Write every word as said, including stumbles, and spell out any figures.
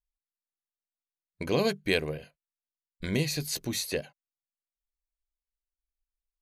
Глава первая. Месяц спустя.